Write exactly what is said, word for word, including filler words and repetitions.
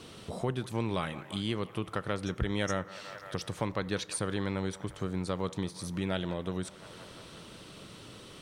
уходит в онлайн. И вот тут как раз для примера то, что Фонд поддержки современного искусства «Винзавод» вместе с Биеннале молодого искусства